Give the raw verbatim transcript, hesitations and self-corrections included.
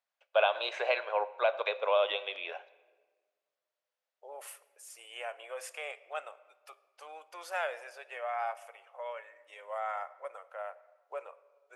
Para mí ese es el mejor plato que he probado yo en mi vida. Uf, sí, amigo, es que, bueno, tú, tú, tú sabes, eso lleva frijol, lleva, bueno, acá, bueno,